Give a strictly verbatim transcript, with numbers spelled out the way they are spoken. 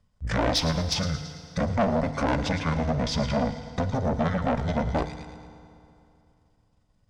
Gas agency തന്റെ order cancel ചെയ്യുന്ന message തന്റെ മൊബൈലിൽ വരുന്നുണ്ട്.